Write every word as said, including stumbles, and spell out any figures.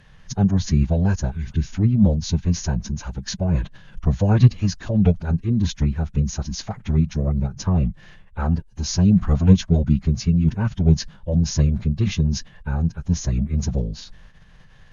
and receive a letter after three months of his sentence have expired, provided his conduct and industry have been satisfactory during that time, and the same privilege will be continued afterwards on the same conditions and at the same intervals.